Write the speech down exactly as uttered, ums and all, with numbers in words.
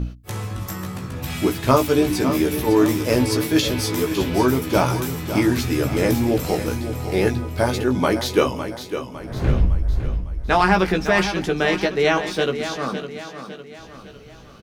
With confidence in the authority and sufficiency of the Word of God, here's the Emmanuel Pulpit and Pastor Mike Stone. Now I have a confession to make at the outset of the sermon.